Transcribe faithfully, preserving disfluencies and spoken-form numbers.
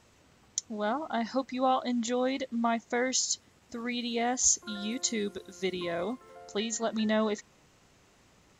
well, I hope you all enjoyed my first three D S YouTube video. Please let me know if